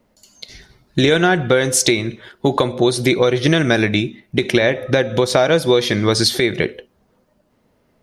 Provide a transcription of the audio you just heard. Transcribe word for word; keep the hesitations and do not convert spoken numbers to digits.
Leonard Bernstein, who composed the original melody, declared that Bossara's version was his favorite.